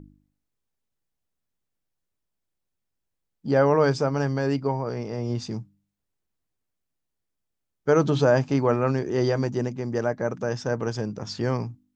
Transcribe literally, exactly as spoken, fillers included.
Y hago los exámenes médicos en, en ISIM. Pero tú sabes que igual la uni- ella me tiene que enviar la carta esa de presentación.